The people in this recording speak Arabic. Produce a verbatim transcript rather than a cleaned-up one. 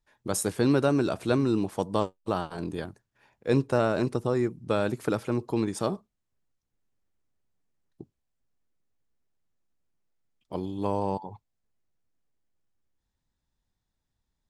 بس الفيلم ده من الافلام المفضله عندي يعني. انت انت طيب ليك في الافلام الكوميدي صح؟ الله.